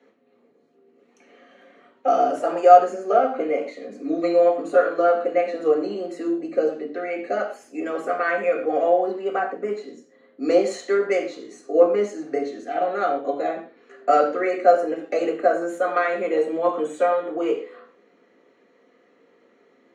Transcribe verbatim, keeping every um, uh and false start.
Uh, some of y'all, this is love connections. Moving on from certain love connections or needing to, because with the Three of Cups, you know, somebody here going to always be about the bitches. Mister Bitches or Missus Bitches. I don't know, okay? Uh, Three of Cups and the Eight of Cups is somebody here that's more concerned with